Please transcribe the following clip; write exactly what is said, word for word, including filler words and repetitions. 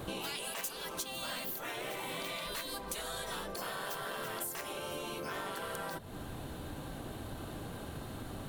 My friend, do not pass me by.